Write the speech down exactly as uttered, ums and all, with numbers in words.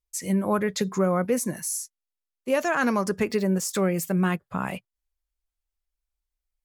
in order to grow our business. The other animal depicted in the story is the magpie.